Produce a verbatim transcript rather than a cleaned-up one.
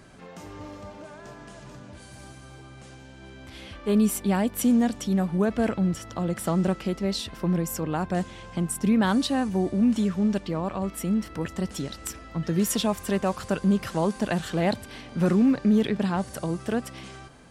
Dennis Jeitzinner, Tina Huber und Alexandra Kedwesch vom Ressort Leben haben drei Menschen, die um die hundert Jahre alt sind, porträtiert. Und der Wissenschaftsredakteur Nick Walter erklärt, warum wir überhaupt altern.